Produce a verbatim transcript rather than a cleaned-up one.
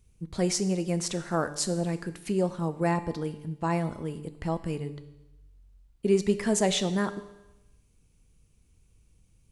and placing it against her heart so that I could feel how rapidly and violently it palpitated. It is because I shall not